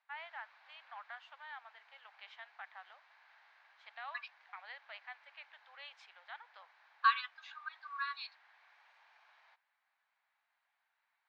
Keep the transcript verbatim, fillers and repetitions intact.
প্রায় রাত্রি নটার সময় আমাদেরকে লোকেশন পাঠালো। সেটাও মানে আমাদের এখান থেকে একটু দূরেই ছিল, জানো তো। আর এত সময় তোমরা